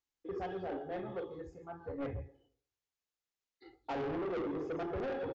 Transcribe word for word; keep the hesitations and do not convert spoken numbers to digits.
diez años al menos lo tienes que mantener. Algunos lo tienes que mantener